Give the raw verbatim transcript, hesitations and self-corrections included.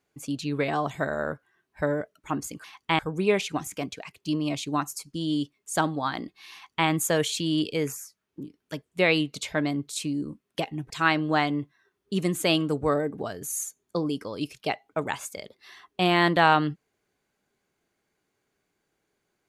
derail her her promising and career. She wants to get into academia. She wants to be someone. And so she is like very determined to get in a time when even saying the word was illegal. You could get arrested. And um,